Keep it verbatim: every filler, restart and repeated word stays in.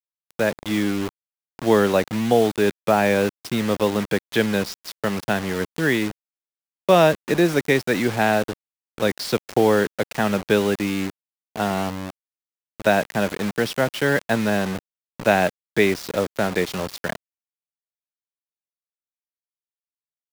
that you were like molded by a team of Olympic gymnasts from the time you were three, but it is the case that you had like support, accountability, um, that kind of infrastructure, and then that base of foundational strength.